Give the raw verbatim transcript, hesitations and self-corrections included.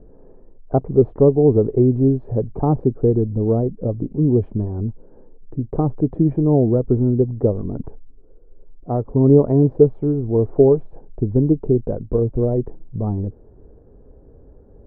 After the struggles of ages had consecrated the right of the Englishman to constitutional representative government, our colonial ancestors were forced to vindicate that birthright by an